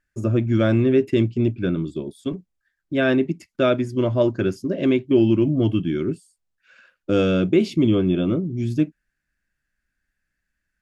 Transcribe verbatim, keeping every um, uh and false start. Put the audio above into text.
daha güvenli ve temkinli planımız olsun. Yani bir tık daha biz buna halk arasında emekli olurum modu diyoruz. Ee, beş milyon liranın yüzde